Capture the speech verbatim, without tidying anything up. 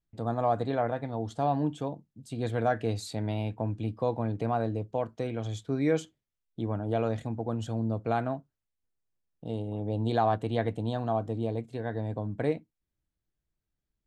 tocando la batería, la verdad que me gustaba mucho. Sí que es verdad que se me complicó con el tema del deporte y los estudios y bueno, ya lo dejé un poco en un segundo plano. Eh, vendí la batería que tenía, una batería eléctrica que me compré